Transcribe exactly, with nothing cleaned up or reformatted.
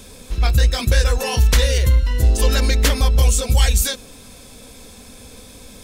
I think I'm better off dead. So let me come up on some white zip.